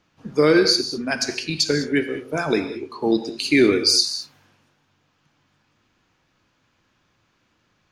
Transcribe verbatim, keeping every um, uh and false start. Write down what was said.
Those of the Mataquito River Valley were called the Cures.